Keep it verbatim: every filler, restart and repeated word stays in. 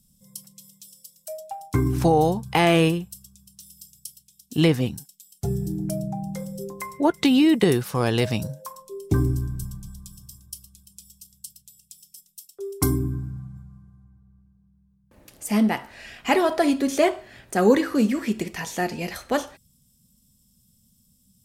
For a living. What do you do for a living? Сайн байна. Харин одоо хэдүүлээ. За өөрийнхөө юу хийдэг талаар ярих бол